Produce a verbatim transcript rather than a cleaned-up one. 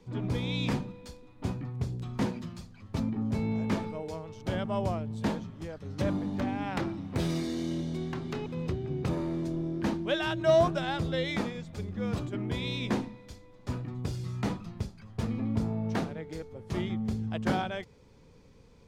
to me. Never once, never once has she ever let me down. Well, I know that lady's been good to me. Trying to get my feet, I try to